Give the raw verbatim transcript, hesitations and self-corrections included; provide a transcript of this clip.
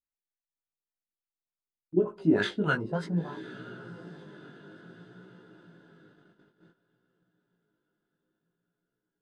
我解释了，你相信吗？